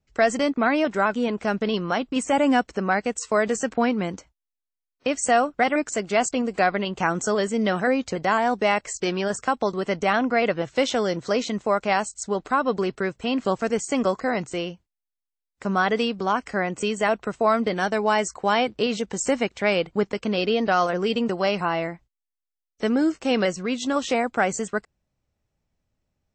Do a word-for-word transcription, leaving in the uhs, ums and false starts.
President Mario Draghi and company might be setting up the markets for a disappointment. If so, rhetoric suggesting the Governing Council is in no hurry to dial back stimulus coupled with a downgrade of official inflation forecasts will probably prove painful for the single currency. Commodity bloc currencies outperformed an otherwise quiet Asia-Pacific trade, with the Canadian dollar leading the way higher. The move came as regional share prices recovered.